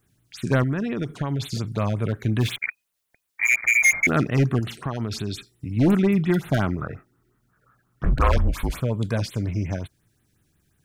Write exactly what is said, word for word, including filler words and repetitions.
See, there are many of the promises of God that are conditional on Abram's promises. You lead your family, and God will fulfill the destiny he has.